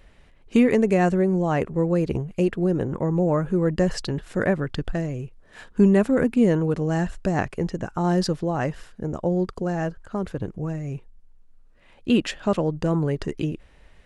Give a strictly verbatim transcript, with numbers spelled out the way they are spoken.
Here in the gathering light were waiting eight women or more who were destined forever to pay, who never again would laugh back into the eyes of life in the old glad, confident way. Each huddled dumbly to eat,